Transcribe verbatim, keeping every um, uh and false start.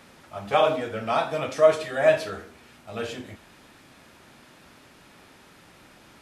I'm telling you, they're not going to trust your answer unless you can